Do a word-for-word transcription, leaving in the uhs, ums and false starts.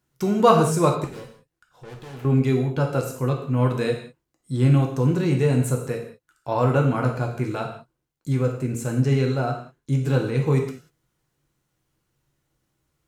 ತುಂಬ ಹಸಿವಾಗ್ತಿದೆ. ಹೋಟೆಲ್ ರೂಮ್ಗೆ ಊಟ ತರ್ಸ್ಕೊಳಕ್ ನೋಡ್ದೆ, ಏನೋ ತೊಂದ್ರೆ ಇದೆ ಅನ್ಸತ್ತೆ. ಆರ್ಡರ್ ಮಾಡಕ್ಕಾಗ್ತಿಲ್ಲ. ಇವತ್ತಿನ್ ಸಂಜೆಯೆಲ್ಲ ಇದ್ರಲ್ಲೇ ಹೋಯ್ತು.